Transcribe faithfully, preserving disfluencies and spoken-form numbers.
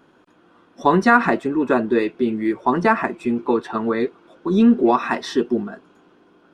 皇家海军陆战队并与皇家海军构成为英国海事部门。